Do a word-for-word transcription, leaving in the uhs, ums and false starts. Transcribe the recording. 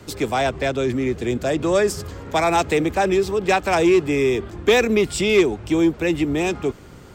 que vai até dois mil e trinta e dois, o Paraná tem mecanismo de atrair, de permitir que o empreendimento